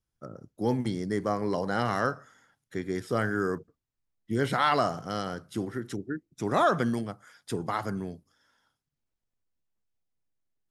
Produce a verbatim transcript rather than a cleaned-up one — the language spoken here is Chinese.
呃，国米那帮老男孩儿给给算是绝杀了啊，九十九十九十二分钟啊，九十八分钟。